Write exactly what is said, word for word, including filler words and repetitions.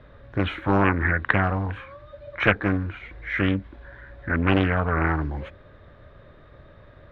This farm had cattle, chickens, sheep, and many other animals.